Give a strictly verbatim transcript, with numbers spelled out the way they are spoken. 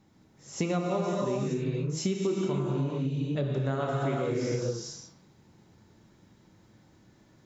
Singapore's leading seafood company and banana freelancers.